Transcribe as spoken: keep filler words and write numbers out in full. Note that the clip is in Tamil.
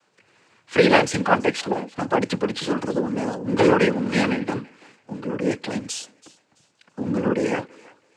ஃப்ரீலான்சிங் கான்டெக்ஸ்டில் நான் படித்து படித்து சொல்கிறது ஒன்று, உங்களுடைய உண்மையான இடம், உங்களுடைய கிளைண்ட்ஸ், உங்களுடைய